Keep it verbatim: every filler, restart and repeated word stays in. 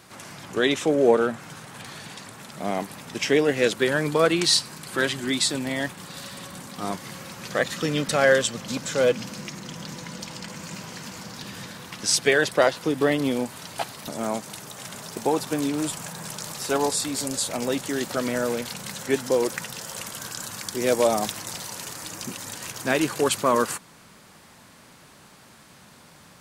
ready for water. Um, the trailer has bearing buddies, fresh grease in there, um, practically new tires with deep tread. The spare is practically brand new. Uh, the boat's been used several seasons on Lake Erie primarily. Good boat. We have a ninety horsepower